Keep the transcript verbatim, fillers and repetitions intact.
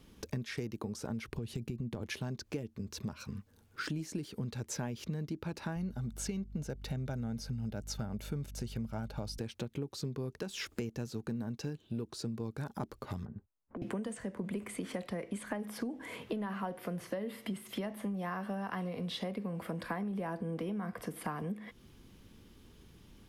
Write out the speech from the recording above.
Entschädigungsansprüche gegen Deutschland geltend machen. Schließlich unterzeichnen die Parteien am zehnten September neunzehnhundertzweiundfünfzig im Rathaus der Stadt Luxemburg das später sogenannte Luxemburger Abkommen. Die Bundesrepublik sicherte Israel zu, innerhalb von zwölf bis vierzehn Jahren eine Entschädigung von drei Milliarden D-Mark zu zahlen.